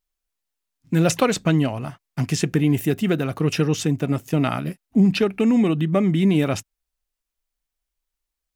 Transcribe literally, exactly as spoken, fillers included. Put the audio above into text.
Nella storia spagnola, anche se per iniziative della Croce Rossa Internazionale, un certo numero di bambini era